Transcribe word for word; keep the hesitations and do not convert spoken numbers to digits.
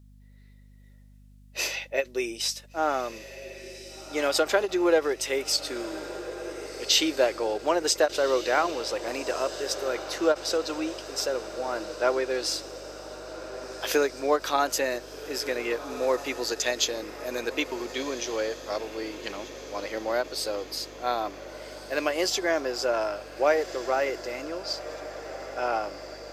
at least. Um, you know, so I'm trying to do whatever it takes to achieve that goal. One of the steps I wrote down was like I need to up this to like two episodes a week instead of one. That way there's, I feel like more content is going to get more people's attention, and then the people who do enjoy it probably, you know, want to hear more episodes. Um, and then my Instagram is uh, Wyatt the Riot Daniels. Um,